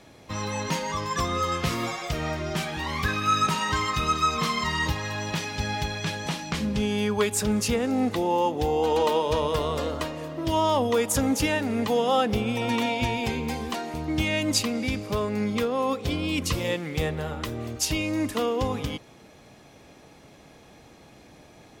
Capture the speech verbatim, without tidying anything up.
你未曾见过我，我未曾见过你，年轻的朋友一见面啊，情投意